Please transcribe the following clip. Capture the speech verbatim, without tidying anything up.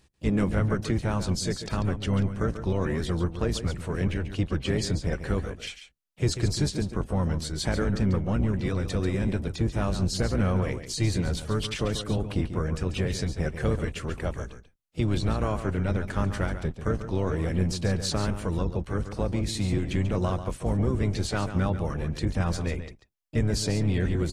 In November two thousand six, Tomic joined Perth Glory as a replacement for injured keeper Jason Petkovic. His consistent performances had earned him a one-year deal until the end of the two thousand seven oh eight season as first-choice goalkeeper until Jason Petkovic recovered. He was not offered another contract at Perth Glory and instead signed for local Perth club E C U Joondalup before moving to South Melbourne in two thousand eight. In the same year he was